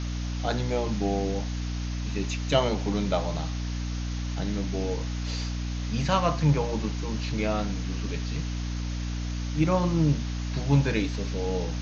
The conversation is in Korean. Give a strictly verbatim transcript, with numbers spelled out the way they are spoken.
아니면 뭐 이제 직장을 고른다거나 아니면 뭐 이사 같은 경우도 좀 중요한 요소겠지. 이런 부분들에 있어서